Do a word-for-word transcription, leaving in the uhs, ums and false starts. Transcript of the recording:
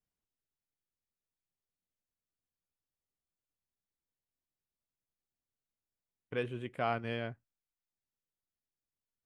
Prejudicar, né?